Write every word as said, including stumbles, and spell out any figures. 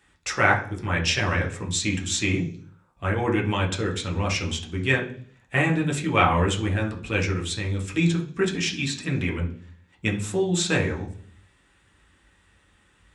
Tracked with my chariot from sea to sea, I ordered my Turks and Russians to begin, and in a few hours we had the pleasure of seeing a fleet of British East Indiamen in full sail